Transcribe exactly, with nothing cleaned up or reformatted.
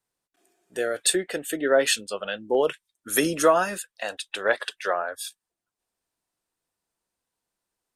There are two configurations of an inboard: V-drive and direct drive.